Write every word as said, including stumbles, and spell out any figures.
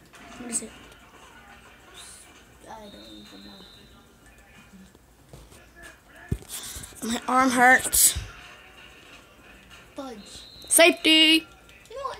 What is it? I don't even know. My arm hurts. Fudge. Safety! You know what?